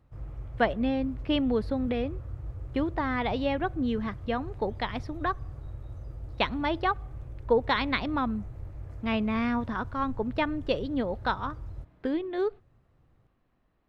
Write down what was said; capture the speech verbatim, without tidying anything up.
Vậy nên khi mùa xuân đến, chú ta đã gieo rất nhiều hạt giống củ cải xuống đất. Chẳng mấy chốc, củ cải nảy mầm. Ngày nào thỏ con cũng chăm chỉ nhổ cỏ, tưới nước.